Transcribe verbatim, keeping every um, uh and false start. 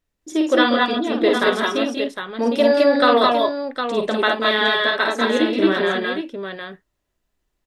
sih kurang lebihnya hampir sama sih. Mungkin kalau di tempatnya kakak sendiri gimana? Gimana?